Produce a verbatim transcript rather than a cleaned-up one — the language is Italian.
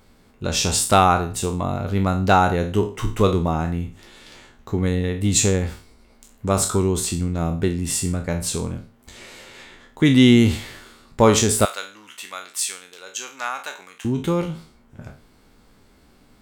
lascia stare, insomma, rimandare a do- tutto a domani, come dice Vasco Rossi in una bellissima canzone. Quindi poi c'è stata l'ultima lezione della giornata come tutor, eh,